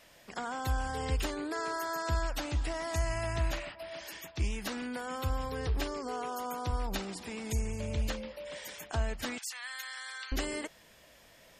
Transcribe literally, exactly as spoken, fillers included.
I cannot repair, even though it will always be. I pretend it